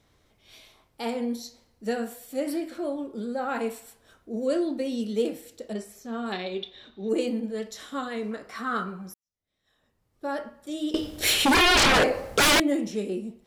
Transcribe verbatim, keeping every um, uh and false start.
And the physical life will be left aside when the time comes. But the pure energy